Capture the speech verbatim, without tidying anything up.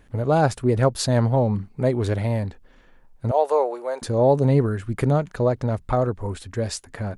When at last we had helped Sam home, night was at hand, and although we went to all the neighbors, we could not collect enough powder post to dress the cut.